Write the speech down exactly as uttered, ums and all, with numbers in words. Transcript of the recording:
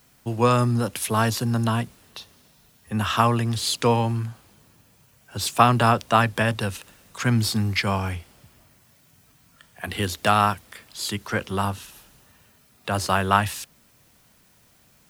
A worm that flies in the night, in a howling storm, has found out thy bed of crimson joy, and his dark, secret love does thy life